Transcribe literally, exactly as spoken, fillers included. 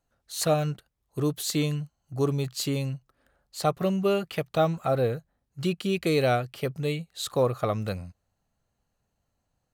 चंद, रूप सिंह, गुरमीत सिंह साफ्रोमबो खेबथाम आरो डिकी कैरआ खेबनै स्कर खालामदों।